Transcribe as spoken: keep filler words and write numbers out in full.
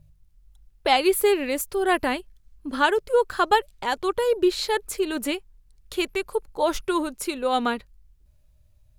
প্যারিসের রেস্তোরাঁটায় ভারতীয় খাবার এতটাই বিস্বাদ ছিল যে খেতে খুব কষ্ট হচ্ছিল আমার।